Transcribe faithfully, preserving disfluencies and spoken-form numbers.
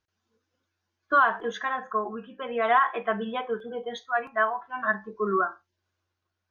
Zoaz euskarazko Wikipediara eta bilatu zure testuari dagokion artikulua.